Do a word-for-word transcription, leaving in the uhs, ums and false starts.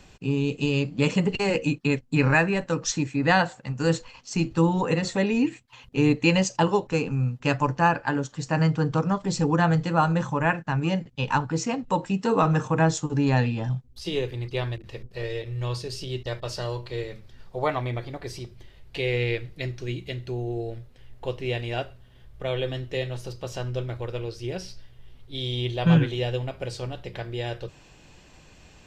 Y, y- y hay gente que i- i- irradia toxicidad. Entonces, si tú eres feliz, eh, tienes algo que, mm, que aportar a los que están en tu entorno que seguramente va a mejorar también, eh, aunque sea un poquito, va a mejorar su día a día. Sí, definitivamente. Eh, no sé si te ha pasado que, o bueno, me imagino que sí, que en tu, di- en tu cotidianidad probablemente no estás pasando el mejor de los días y la Mm. amabilidad de una persona te cambia totalmente.